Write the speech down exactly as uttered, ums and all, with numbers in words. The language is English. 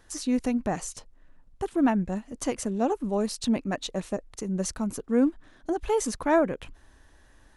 as you think best. But remember, it takes a lot of voice to make much effect in this concert room, and the place is crowded.